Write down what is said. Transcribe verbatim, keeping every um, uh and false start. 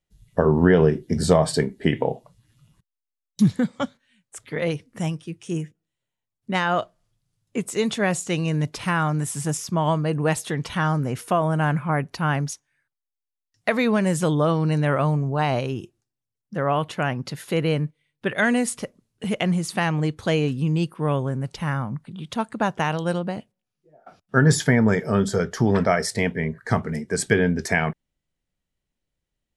are really exhausting people. It's great. Thank you, Keith. Now, it's interesting in the town. This is a small Midwestern town. They've fallen on hard times. Everyone is alone in their own way. They're all trying to fit in. But Ernest and his family play a unique role in the town. Could you talk about that a little bit? Yeah. Ernest's family owns a tool and die stamping company that's been in the town.